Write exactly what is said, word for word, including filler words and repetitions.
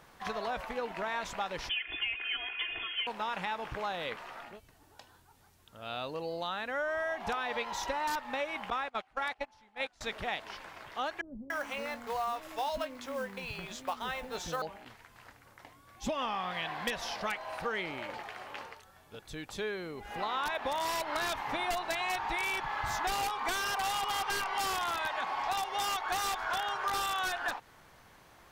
To the left field grass by the will not have a play. A little liner, diving stab made by McCracken. She makes the catch. Under her hand glove, falling to her knees behind the circle. Swung and missed, strike three. The two two, fly ball, left field and deep. Snow got all of that one. A walk-off home run.